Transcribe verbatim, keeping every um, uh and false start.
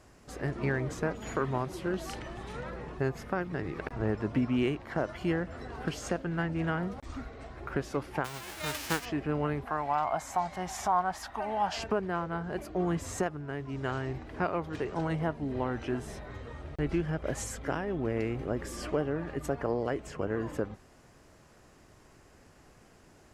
An earring set for monsters. And it's five ninety-nine. They have the B B eight cup here for seven ninety-nine. Crystal found her shirt she's been wanting for a while. Asante Sana Squash Banana. It's only seven ninety-nine. However, they only have larges. They do have a Skyway like sweater. It's like a light sweater. It's a